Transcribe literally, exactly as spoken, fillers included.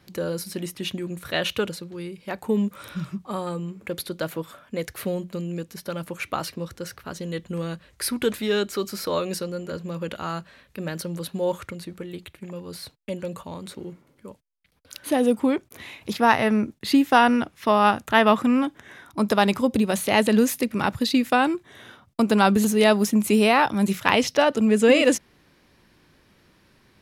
der sozialistischen Jugend Freistadt, also wo ich herkomme. Mhm. Ähm, da habe ich es dort einfach nicht gefunden und mir hat das dann einfach Spaß gemacht, dass quasi nicht nur gesudert wird sozusagen, sondern dass man halt auch gemeinsam was macht und sich überlegt, wie man was ändern kann. So, ja. Sehr, sehr cool. Ich war ähm, Skifahren vor drei Wochen und da war eine Gruppe, die war sehr, sehr lustig beim Après-Skifahren. Und dann war ein bisschen so, ja, wo sind sie her? Und man sie Freistadt und wir so, hey, das